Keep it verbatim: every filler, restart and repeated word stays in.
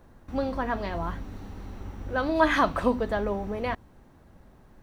มึงควรทำไงวะแล้วมึงมาถามกูกูจะรู้ไหมเนี่ย